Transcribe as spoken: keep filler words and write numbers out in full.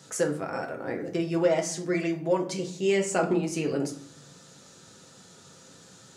of, uh, I don't know, the U S really want to hear some New Zealand